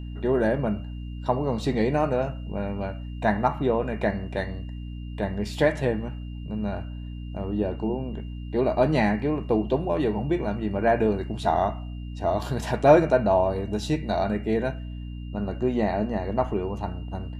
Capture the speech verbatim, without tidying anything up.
kiểu để mình không có còn suy nghĩ nó nữa, mà, mà càng nóc vô này càng càng càng stress thêm á. Nên là à, bây giờ cũng kiểu là ở nhà kiểu là tù túng quá, giờ cũng không biết làm gì, mà ra đường thì cũng sợ sợ người ta tới người ta đòi, người ta siết nợ này kia đó, nên là cứ già ở nhà cái nóc rượu thành thành